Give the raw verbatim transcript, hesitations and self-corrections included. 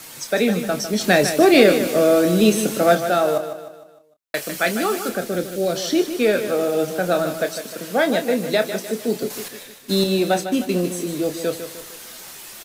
С Парижем там смешная история. Ли сопровождала компаньонка, которая по ошибке э, заказала на качестве проживания отель для проституток. И воспитанницы ее все